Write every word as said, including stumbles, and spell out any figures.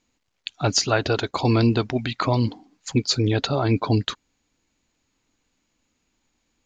Als Leiter der Kommende Bubikon funktionierte ein Komtur.